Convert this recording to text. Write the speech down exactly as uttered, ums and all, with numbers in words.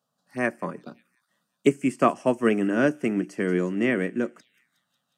hair fibre. If you start hovering an earthing material near it, look,